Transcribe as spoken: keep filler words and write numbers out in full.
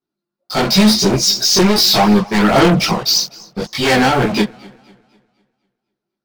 Contestants sing a song of their own choice, with piano and guitar.